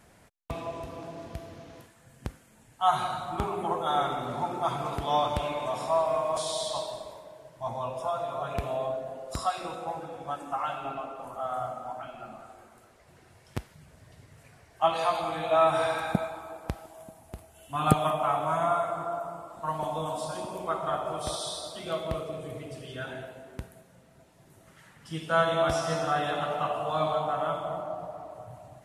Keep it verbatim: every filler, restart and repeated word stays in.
Ahlul Quran hum ahlullahi wa khassah wa huwal qadiru aidan khairukum man ta'allama al-Quran wa 'allama. Alhamdulillah, malam pertama Ramadan seribu empat ratus tiga puluh tujuh Hijriah, kita di Masjid Raya At-Taqwa Mataram